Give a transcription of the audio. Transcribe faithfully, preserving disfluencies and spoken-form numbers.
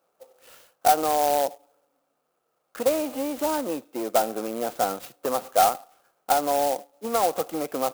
あのクレイジージャーニーっていう番組皆さん知ってますか？あの今をときめく